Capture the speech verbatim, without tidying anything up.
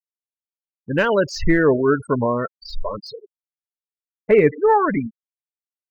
And now let's hear a word from our sponsor. Hey, if you're already